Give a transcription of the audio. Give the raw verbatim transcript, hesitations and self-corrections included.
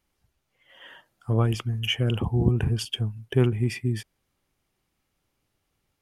A wise man shall hold his tongue till he sees it.